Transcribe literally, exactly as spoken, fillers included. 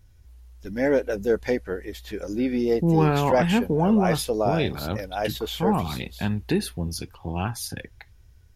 The merit of their paper is to alleviate the well, extraction of isolines and isosurfaces. And this one's a classic.